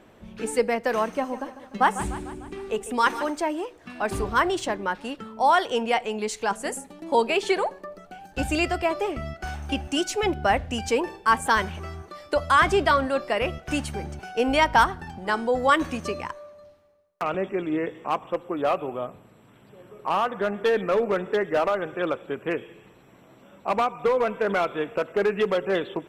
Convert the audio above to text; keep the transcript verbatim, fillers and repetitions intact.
इससे बेहतर और क्या होगा? बस एक स्मार्टफोन चाहिए और सुहानी शर्मा की ऑल इंडिया इंग्लिश क्लासेस हो गई शुरू। इसीलिए तो कहते हैं कि टीचमेंट पर टीचिंग आसान है। तो आज ही डाउनलोड करें टीचमेंट, इंडिया का नंबर वन टीचिंग ऐप। आने के लिए आप सबको याद होगा आठ घंटे, नौ घंटे, ग्यारह घंटे लगते थे। अब आप दो घंटे में आते हैं। तटकरे जी बैठे